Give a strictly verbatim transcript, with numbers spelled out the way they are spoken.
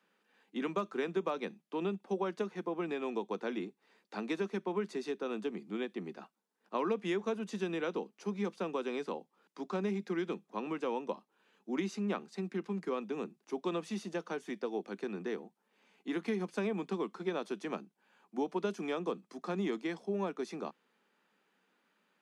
이른바 그랜드 바겐 또는 포괄적 해법을 내놓은 것과 달리 단계적 해법을 제시했다는 점이 눈에 띕니다. 아울러 비핵화 조치 전이라도 초기 협상 과정에서 북한의 히토류 등 광물 자원과 우리 식량, 생필품 교환 등은 조건 없이 시작할 수 있다고 밝혔는데요. 이렇게 협상의 문턱을 크게 낮췄지만 무엇보다 중요한 건 북한이 여기에 호응할 것인가,